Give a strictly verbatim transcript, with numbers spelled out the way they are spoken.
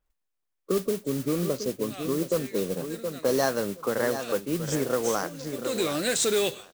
Tot el conjunt va ser construït amb pedra, tallada en carreus petits i irregulars.